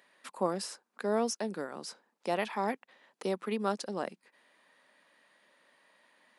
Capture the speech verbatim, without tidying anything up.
Of course, girls and girls. Get it, heart? They are pretty much alike.